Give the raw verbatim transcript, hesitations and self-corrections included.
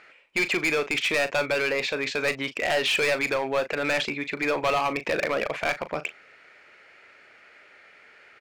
YouTube videót is csináltam belőle, és az is az egyik első olyan videóm volt, a másik YouTube videóm valaha, ami tényleg nagyon felkapott.